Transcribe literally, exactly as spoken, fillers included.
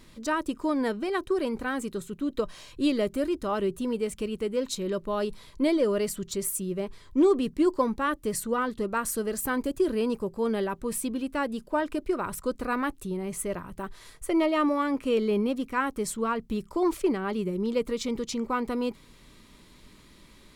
Giati con velature in transito su tutto il territorio e timide schiarite del cielo poi nelle ore successive. Nubi più compatte su alto e basso versante tirrenico con la possibilità di qualche piovasco tra mattina e serata. Segnaliamo anche le nevicate su Alpi confinali dai milletrecentocinquanta metri